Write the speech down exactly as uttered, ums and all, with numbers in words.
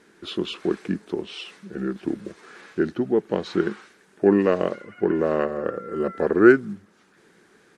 esos huequitos en el tubo. El tubo pase por la, por la, la pared